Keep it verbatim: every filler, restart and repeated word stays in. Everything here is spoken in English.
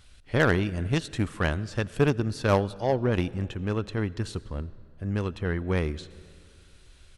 Harry and his two friends had fitted themselves already into military discipline and military ways.